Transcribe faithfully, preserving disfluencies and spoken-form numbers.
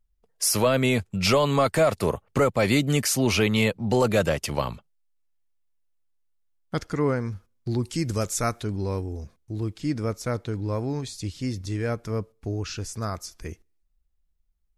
С вами Джон МакАртур, проповедник служения «Благодать вам». Откроем Луки двадцатую главу. Луки двадцатую главу, стихи с девятого по шестнадцатый.